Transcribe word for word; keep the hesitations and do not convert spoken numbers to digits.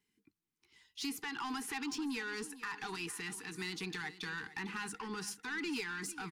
She spent almost seventeen years at Oasis as managing director and has almost thirty years of